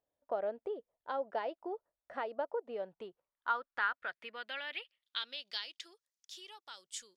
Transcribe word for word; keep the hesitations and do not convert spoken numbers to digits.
କରନ୍ତି ଆଉ ଗାଈକୁ ଖାଇବାକୁ ଦିଅନ୍ତି ଆଉ ତା ପ୍ରତିବଦଳରେ ଆମେ ଗାଈଠୁ କ୍ଷୀର ପାଉଛୁ।